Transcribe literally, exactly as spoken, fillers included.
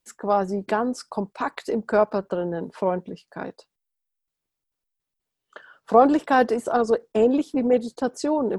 ist quasi ganz kompakt im Körper drinnen, Freundlichkeit. Freundlichkeit ist also ähnlich wie Meditation.